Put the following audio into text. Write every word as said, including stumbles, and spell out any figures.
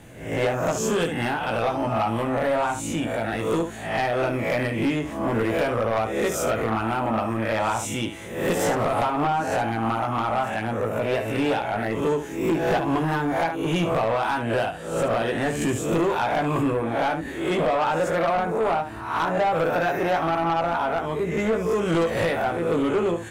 Yang tersusulnya adalah membangun relasi. Karena itu Ellen Kennedy memberikan beberapa tips bagaimana membangun relasi. Tips yang pertama, jangan marah-marah, jangan berteriak-teriak, karena itu tidak mengangkat wibawa Anda. Sebaliknya justru akan menurunkan wibawa Anda sebagai orang tua. Anda berteriak-teriak, marah-marah, Anda mungkin diam dulu, eh tapi tunggu dulu,